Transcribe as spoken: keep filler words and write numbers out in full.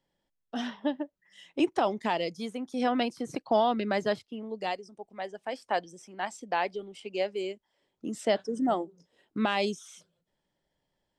Então, cara, dizem que realmente se come, mas acho que em lugares um pouco mais afastados, assim, na cidade eu não cheguei a ver insetos não, mas